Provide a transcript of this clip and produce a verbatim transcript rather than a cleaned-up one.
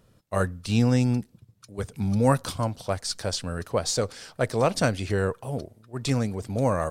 are dealing with more complex customer requests. So like a lot of times you hear, oh, we're dealing with more